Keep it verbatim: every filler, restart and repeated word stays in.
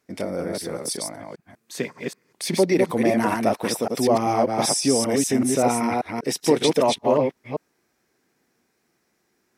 all'interno della ristorazione. Sì, si può dire com'è nata questa tua passione senza esporci troppo?